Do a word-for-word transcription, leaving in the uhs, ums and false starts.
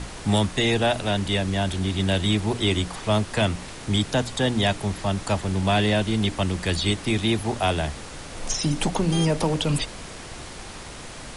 Montpera randia miandro ny Rinarivo Eric Frank mitatitra ny ako mifanokafano omaly ary ny mpanao gazety Rivo Alain. Tsy tokony atao ohatran'ny